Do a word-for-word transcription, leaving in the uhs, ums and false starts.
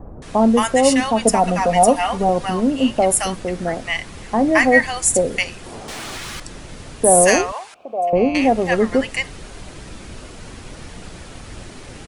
On this show, we talk about mental health, well-being, and self-improvement. I'm your host, Faith. So, today we have a really good